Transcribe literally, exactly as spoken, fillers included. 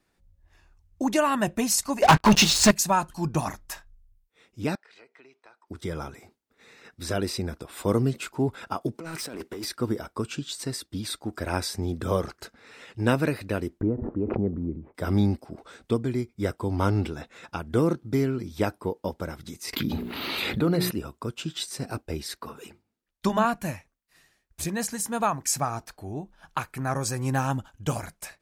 Uděláme pejskovi a kočičce k svátku dort. Jak řekli, tak udělali. Vzali si na to formičku a uplácali pejskovi a kočičce z písku krásný dort. Navrch dali pět pěkně bílých kamínků. To byly jako mandle a dort byl jako opravdický. Donesli ho kočičce a pejskovi. Tu máte. Přinesli jsme vám k svátku a k narozeninám dort.